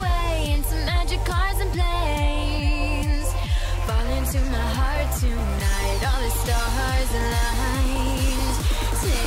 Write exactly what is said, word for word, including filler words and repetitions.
away into magic cars and planes. Fall into my heart tonight, all the stars align.